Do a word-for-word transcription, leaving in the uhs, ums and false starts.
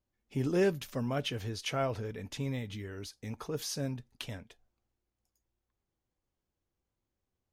He lived for much of his childhood and teenage years in Cliffsend, Kent.